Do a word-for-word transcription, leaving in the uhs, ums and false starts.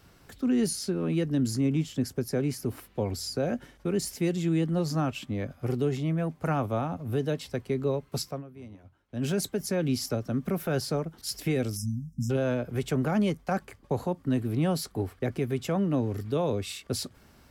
który jest jednym z nielicznych specjalistów w Polsce, który stwierdził jednoznacznie, RDOŚ nie miał prawa wydać takiego postanowienia. Tenże specjalista, ten profesor stwierdza, że wyciąganie tak pochopnych wniosków, jakie wyciągnął RDOŚ z